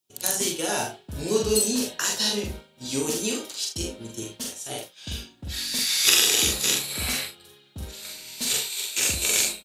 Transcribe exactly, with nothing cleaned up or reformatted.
風が喉に当たるようにしてみてください。